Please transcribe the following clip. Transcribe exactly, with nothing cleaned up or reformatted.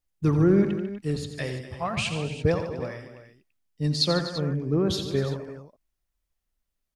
The route is a partial beltway encircling Louisville